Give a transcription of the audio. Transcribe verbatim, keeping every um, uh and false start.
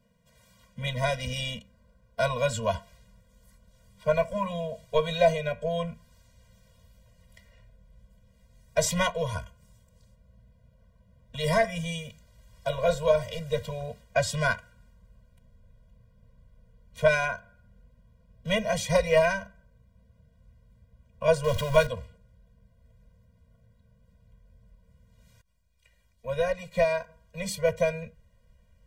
من هذه الغزوة. فنقول وبالله نقول أسماؤها لهذه الغزوة عدة أسماء، فمن أشهرها غزوة بدر، وذلك نسبة